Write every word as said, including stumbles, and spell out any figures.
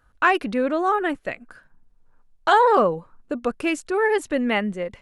I could do it alone, I think. Oh, the bookcase door has been mended.